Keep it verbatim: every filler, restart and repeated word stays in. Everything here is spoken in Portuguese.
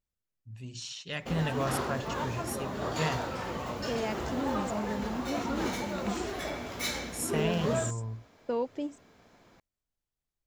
Vixe, é aquele negócio que eu acho que eu já sei qual que é. É aquilo mesmo, ainda não resolvi. Eu Sério? estou pensando.